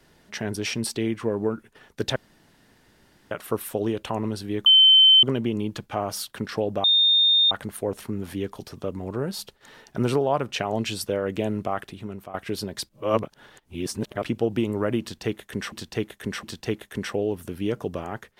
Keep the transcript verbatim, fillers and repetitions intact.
transition stage where we're the tech for fully autonomous vehicles. We're going to be a need to pass control back, back and forth from the vehicle to the motorist. And there's a lot of challenges there, again, back to human factors and uh, people being ready to take control, to take control, to take control of the vehicle back.